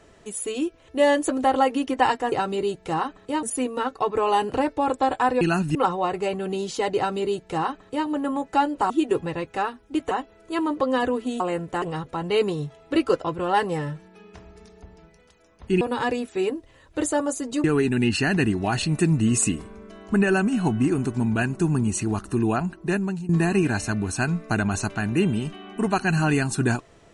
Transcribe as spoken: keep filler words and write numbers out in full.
Dan sebentar lagi kita akan di Amerika, yang simak obrolan reporter Aryo. Jumlah warga Indonesia di Amerika yang menemukan tahap hidup mereka di tengah yang mempengaruhi talenta tengah pandemi. Berikut obrolannya. Nona Arifin bersama sejumlah Indonesia dari Washington D C mendalami hobi untuk membantu mengisi waktu luang dan menghindari rasa bosan pada masa pandemi merupakan hal yang sudah